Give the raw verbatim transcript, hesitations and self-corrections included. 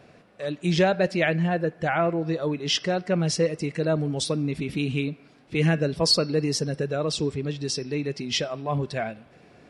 الإجابة عن هذا التعارض أو الإشكال كما سيأتي كلام المصنف فيه في هذا الفصل الذي سنتدارسه في مجلس الليلة إن شاء الله تعالى.